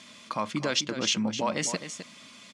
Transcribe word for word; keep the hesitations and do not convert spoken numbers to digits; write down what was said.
کافی داشته باشیم و باعث